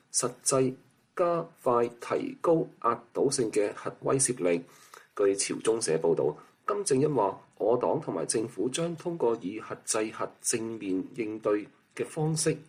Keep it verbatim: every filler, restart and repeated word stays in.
實際加快提高壓倒性嘅核威懾力。據朝中社報導，金正恩話：我黨同埋政府將通過以核制核正面應對嘅方式